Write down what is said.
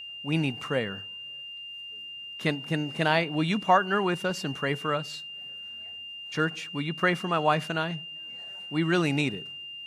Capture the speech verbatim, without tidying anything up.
We need prayer. Can can can I, will you partner with us and pray for us? Church, will you pray for my wife and I? We really need it.